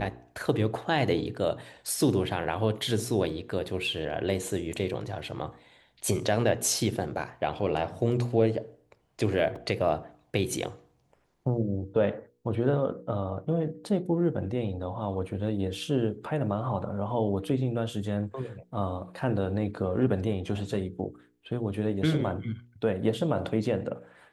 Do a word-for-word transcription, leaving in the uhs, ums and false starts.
在特别快的一个速度上，然后制作一个就是类似于这种叫什么紧张的气氛吧，然后来烘托就是这个背景。嗯，对，我觉得呃，因为这部日本电影的话，我觉得也是拍的蛮好的。然后我最近一段时间呃看的那个日本电影就是这一部，所以我觉得也是蛮，嗯嗯对，也是蛮推荐的。